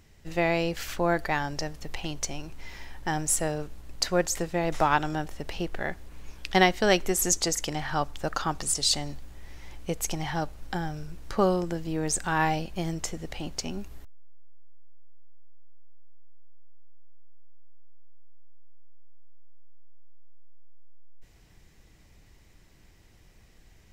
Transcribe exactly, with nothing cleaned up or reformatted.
very foreground of the painting, um, so towards the very bottom of the paper. And I feel like this is just going to help the composition. It's going to help um, pull the viewer's eye into the painting.